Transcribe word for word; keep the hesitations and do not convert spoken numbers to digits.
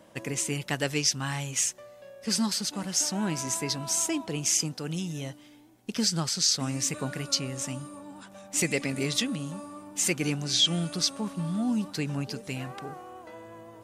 a crescer cada vez mais, que os nossos corações estejam sempre em sintonia e que os nossos sonhos se concretizem. Se depender de mim, seguiremos juntos por muito e muito tempo.